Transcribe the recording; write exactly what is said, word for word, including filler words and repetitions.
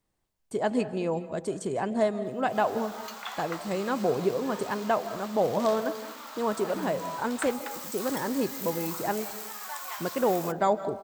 Chị ăn thịt nhiều và chị chỉ ăn thêm những loại đậu thôi. Tại vì thấy nó bổ dưỡng và chị ăn đậu nó bổ hơn á. Nhưng mà chị vẫn phải ăn xem, chị vẫn phải ăn thịt bởi vì chị ăn mấy cái đồ mà rau củ